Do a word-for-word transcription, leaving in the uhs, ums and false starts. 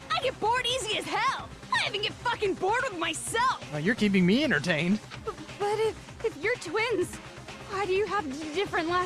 I get bored easy as hell. I even get fucking bored with myself. Well, you're keeping me entertained. But if, if you're twins, why do you have different last